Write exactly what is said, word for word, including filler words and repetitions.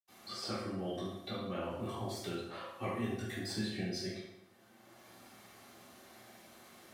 Saffron Walden, Dunmow and Halstead are in the constituency.